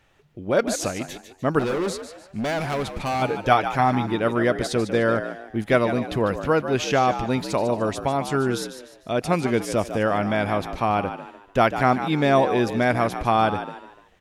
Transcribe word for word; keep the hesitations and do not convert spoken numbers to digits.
website. Remember those? madhouse pod dot com. You can get every episode there. We've got a link to our Threadless shop, links to all of our sponsors, uh, tons of good stuff there on madhouse pod dot com. Email is madhousepod